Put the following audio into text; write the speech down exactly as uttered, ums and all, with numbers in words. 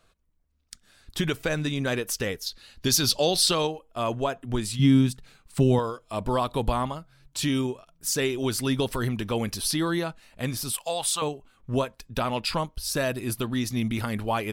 to defend the United States. This is also uh, what was used for uh, Barack Obama to say it was legal for him to go into Syria. And this is also what Donald Trump said is the reasoning behind why